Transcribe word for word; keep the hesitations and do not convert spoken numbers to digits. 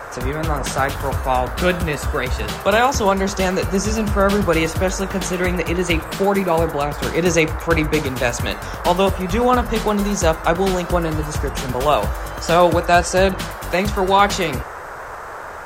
So even on side profile, goodness gracious. But I also understand that this isn't for everybody, especially considering that it is a forty dollar blaster. It is a pretty big investment. Although if you do want to pick one of these up, I will link one in the description below. So with that said, thanks for watching.